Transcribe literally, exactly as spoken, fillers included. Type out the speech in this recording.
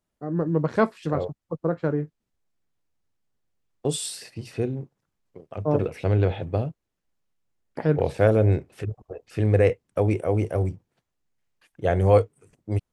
ما ما بخافش عشان اه ما اتفرجش عليه. بص، في فيلم من اكتر اه. الافلام اللي بحبها. حلو. هو فعلا فيلم فيلم رايق قوي قوي قوي. يعني هو